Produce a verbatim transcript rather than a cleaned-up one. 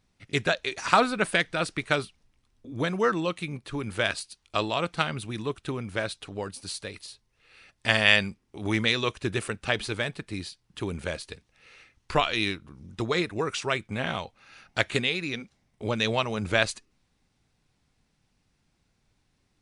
It, it how does it affect us? Because when we're looking to invest, a lot of times we look to invest towards the States, and we may look to different types of entities to invest in. Pro, the way it works right now, a Canadian, when they want to invest